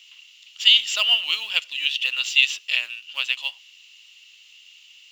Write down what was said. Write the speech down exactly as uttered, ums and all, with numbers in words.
See, someone will have to use Genesis and what is that called?